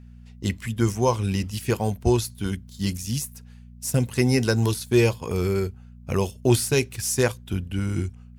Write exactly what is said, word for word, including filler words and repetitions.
et puis de voir les différents postes qui existent, s'imprégner de l'atmosphère, euh, alors au sec certes de,